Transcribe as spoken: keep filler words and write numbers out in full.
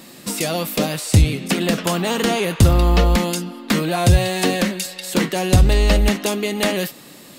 Demasiado fácil, si le pones reggaetón, tú la ves. Suelta la melena también el